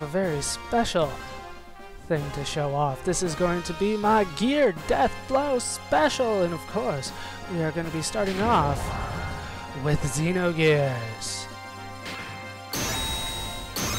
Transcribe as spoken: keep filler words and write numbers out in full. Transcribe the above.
A very special thing to show off. This is going to be my Gear Death Blow special, and of course we are going to be starting off with Xenogears.